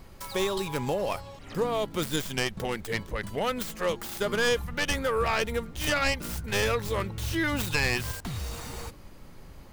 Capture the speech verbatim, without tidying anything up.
fail even more. Proposition eight point ten point one, stroke seven A, forbidding the riding of giant snails on Tuesdays.